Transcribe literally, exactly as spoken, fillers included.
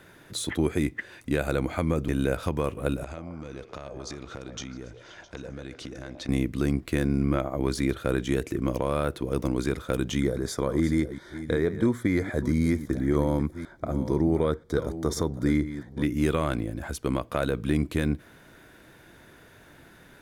السطوحي. يا هلا محمد. الخبر الأهم: لقاء وزير الخارجية الأمريكي أنتوني بلينكن مع وزير خارجية الإمارات وأيضا وزير الخارجية الإسرائيلي. يبدو في حديث اليوم عن ضرورة التصدي لإيران، يعني حسب ما قال بلينكن